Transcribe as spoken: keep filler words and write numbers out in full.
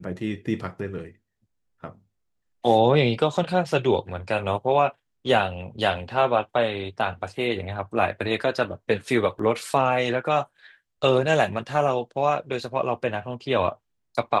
ไปที่ที่พักได้เลยครับโอ้อย่างนี้ก็ค่อนข้างสะดวกเหมือนกันเนาะเพราะว่าอย่างอย่างถ้าวัดไปต่างประเทศอย่างเงี้ยครับหลายประเทศก็จะแบบเป็นฟิลแบบรถไฟแล้วก็เออนั่นแหละมันถ้าเราเพราะว่าโดยเฉพาะเราเป็นนักท่องเที่ยวอะกระเป๋า